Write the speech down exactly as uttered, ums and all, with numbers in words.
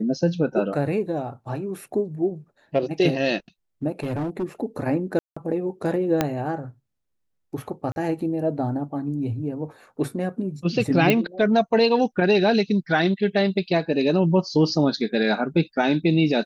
मैं सच वो बता रहा हूँ। करेगा भाई, उसको वो, मैं करते कह हैं। मैं कह रहा हूँ कि उसको क्राइम करना पड़े, वो करेगा यार। उसको पता है कि मेरा दाना पानी यही है। वो उसने अपनी उसे क्राइम जिंदगी में, करना पड़ेगा, वो करेगा, लेकिन क्राइम के टाइम पे क्या करेगा ना, वो बहुत सोच समझ के करेगा। हर कोई क्राइम पे नहीं